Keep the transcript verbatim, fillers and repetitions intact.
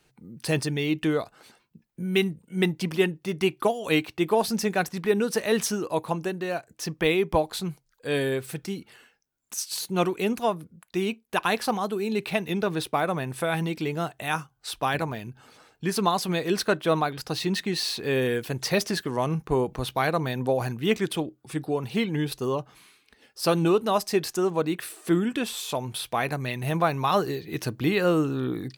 Tante May dør. Men, men de bliver, det, det går ikke. Det går sådan til en gang, de bliver nødt til altid at komme den der tilbage i boksen, øh, fordi når du ændrer, det er ikke, der er ikke så meget, du egentlig kan ændre ved Spider-Man, før han ikke længere er Spider-Man. Lige så meget som jeg elsker John Michael Straczynskis øh, fantastiske run på, på Spider-Man, hvor han virkelig tog figuren helt nye steder, så nåede den også til et sted, hvor det ikke føltes som Spider-Man. Han var en meget etableret,